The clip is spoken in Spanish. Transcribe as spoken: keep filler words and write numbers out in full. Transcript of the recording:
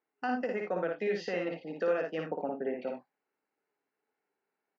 antes de convertirse en escritor a tiempo completo.